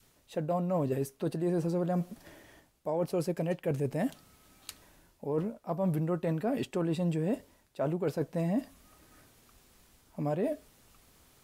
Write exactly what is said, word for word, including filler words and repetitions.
Shut down ना हो जाए। तो चलिए सबसे पहले हम पावर सोर्स से कनेक्ट कर देते हैं और अब हम विंडो टेन का इंस्टॉलेशन जो है चालू कर सकते हैं हमारे